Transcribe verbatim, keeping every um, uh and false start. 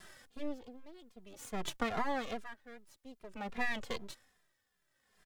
He was made to be such by all I ever heard speak of my parentage.